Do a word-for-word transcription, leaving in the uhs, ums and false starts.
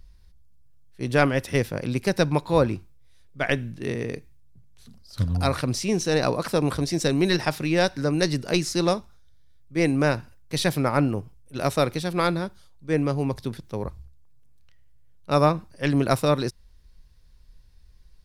في جامعة حيفا اللي كتب مقالي بعد خمسين سنة أو أكثر من خمسين سنة من الحفريات لم نجد أي صلة بين ما كشفنا عنه الآثار كشفنا عنها وبين ما هو مكتوب في التوراة. هذا علم الآثار.